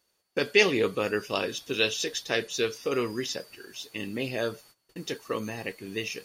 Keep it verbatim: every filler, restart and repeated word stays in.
Papilio butterflies possess six types of photoreceptors and may have pentachromatic vision.